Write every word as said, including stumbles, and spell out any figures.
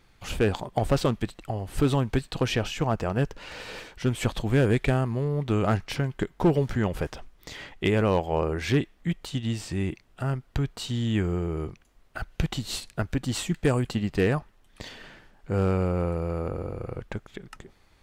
faire, en, faisant une petite, en faisant une petite recherche sur internet, je me suis retrouvé avec un monde, un chunk corrompu en fait. Et alors euh, j'ai utilisé un petit, euh, un petit, un petit super utilitaire. Euh,